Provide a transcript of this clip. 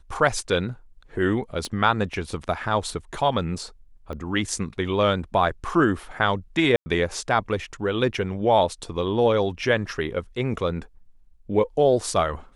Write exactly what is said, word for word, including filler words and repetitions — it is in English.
Preston, who, as managers of the House of Commons, had recently learned by proof how dear the established religion was to the loyal gentry of England, were also